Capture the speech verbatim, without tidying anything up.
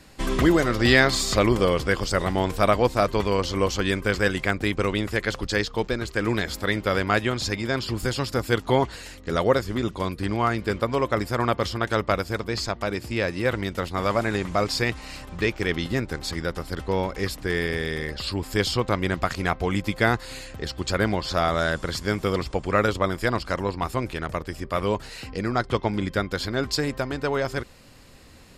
Muy buenos días, saludos de José Ramón Zaragoza a todos los oyentes de Alicante y provincia que escucháis COPE en este lunes treinta de mayo. Enseguida en Sucesos te acerco que la Guardia Civil continúa intentando localizar a una persona que al parecer desaparecía ayer mientras nadaba en el embalse de Crevillente. Enseguida te acerco este suceso. También en página política escucharemos al presidente de los populares valencianos, Carlos Mazón, quien ha participado en un acto con militantes en Elche, y también te voy a hacer